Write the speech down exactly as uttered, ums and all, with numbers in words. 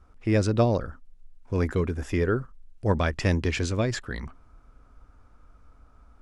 He has a dollar. Will he go to the theater or buy ten dishes of ice cream?